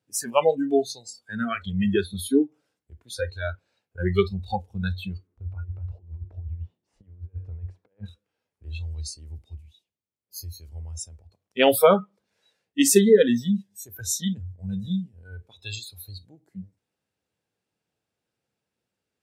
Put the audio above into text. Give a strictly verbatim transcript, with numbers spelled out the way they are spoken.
Et c'est vraiment du bon sens. Rien à voir avec les médias sociaux, mais plus avec, la, avec votre propre nature. Ne parlez pas trop de vos produits. Si vous êtes un expert, les gens vont essayer vos produits. C'est, c'est vraiment assez important. Et enfin, essayez, allez-y, c'est facile, on l'a dit, euh, partagez sur Facebook une